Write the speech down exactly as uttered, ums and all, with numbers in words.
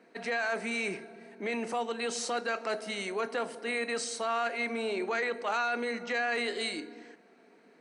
جاء فيه من فضل الصدقة وتفطير الصائم وإطعام الجائع